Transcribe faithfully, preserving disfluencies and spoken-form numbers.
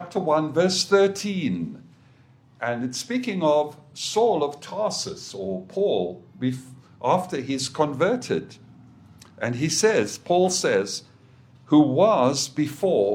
chapter one, verse thirteen. And it's speaking of Saul of Tarsus, or Paul, after he's converted. And he says, Paul says, who was before